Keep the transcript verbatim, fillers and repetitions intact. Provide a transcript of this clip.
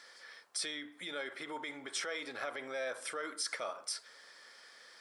to, you know, people being betrayed and having their throats cut.